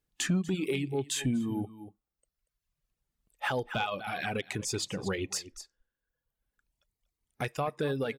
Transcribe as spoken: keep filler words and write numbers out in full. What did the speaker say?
to be able to help out at a consistent rate. I thought that like